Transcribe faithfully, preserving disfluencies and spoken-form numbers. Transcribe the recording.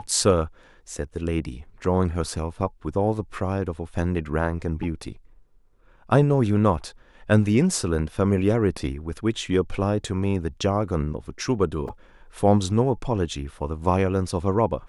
"Sir," said the lady, drawing herself up with all the pride of offended rank and beauty, "I know you not, and the insolent familiarity with which you apply to me the jargon of a troubadour forms no apology for the violence of a robber.